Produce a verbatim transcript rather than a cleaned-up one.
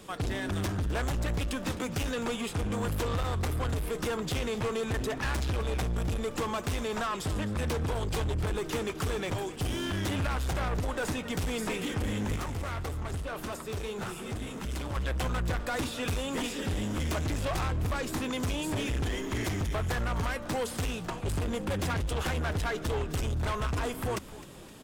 Let me take you to the beginning where you used to do it for love. Before you forget I'm Jenny, don't you let your action let it begin to come again. Now I'm stripped to the bone, Johnny Pellegrini clinic. The lifestyle, Buddha Siki Pindi. I'm proud of myself, I see ringi. You want to do not take a shilingi, but this is advice in the mingi. But then I might proceed. It's in the title, high na title deep. Now na iPhone.